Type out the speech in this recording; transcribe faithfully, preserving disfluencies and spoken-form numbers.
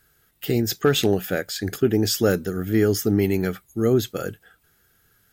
Kane's personal effects, including a sled that reveals the meaning of "rosebud".